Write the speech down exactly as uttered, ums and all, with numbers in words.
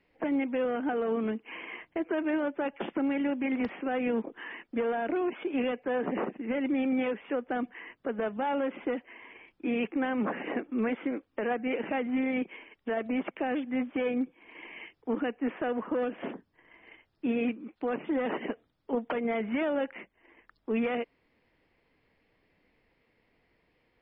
Таня Белоголовна. Это было так, что мы любили свою Беларусь, и это вельми мне все там подобалось. И к нам мы ходили робить каждый день у гэты совхоз. И после, у понеделок, у я